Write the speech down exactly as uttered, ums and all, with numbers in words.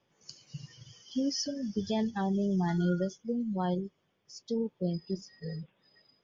He soon began earning money wrestling while still going to school.